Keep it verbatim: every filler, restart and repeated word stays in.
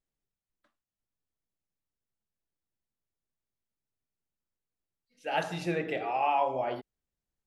Así se de que, ah, guay.